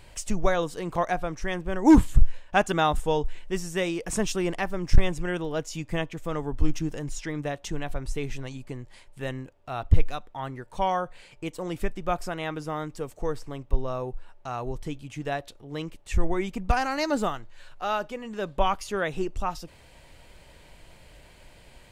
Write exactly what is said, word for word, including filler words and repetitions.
X two wireless in-car F M transmitter. Oof, that's a mouthful. This is a essentially an F M transmitter that lets you connect your phone over Bluetooth and stream that to an F M station that you can then uh, pick up on your car. It's only fifty bucks on Amazon, so of course, link below uh, will take you to that link to where you could buy it on Amazon. Uh, getting into the box here, I hate plastic.